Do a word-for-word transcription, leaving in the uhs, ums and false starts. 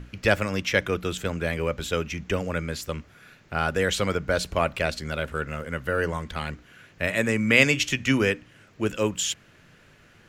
Definitely check out those Film Dango episodes. You don't want to miss them. Uh, they are some of the best podcasting that I've heard in a, in a very long time. And they managed to do it without